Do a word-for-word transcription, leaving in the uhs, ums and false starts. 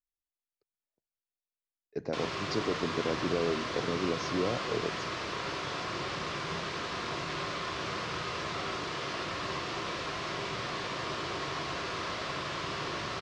Eta gorputzeko tenperaturaren erregulazioa hobetzea.